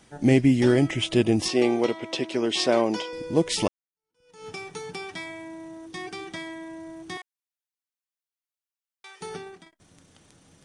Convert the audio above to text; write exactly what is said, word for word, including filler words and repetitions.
Maybe you're interested in seeing what a particular sound looks like.